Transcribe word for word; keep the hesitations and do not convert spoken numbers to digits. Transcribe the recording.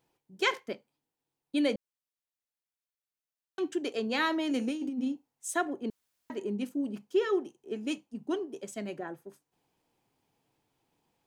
gerte ina ƴamtude e ñaameele leydi ndi sabu ina e ndefuuji keewɗi e leƴƴi gonɗi e Sénégal fof.